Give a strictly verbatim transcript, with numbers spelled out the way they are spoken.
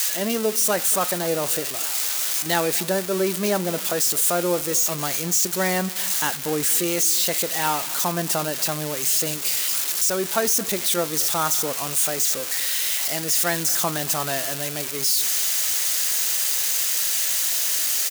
And he looks like fucking Adolf Hitler. Now, if you don't believe me, I'm going to post a photo of this on my Instagram, at boyfierce. Check it out, comment on it, tell me what you think. So he posts a picture of his passport on Facebook, and his friends comment on it, and they make these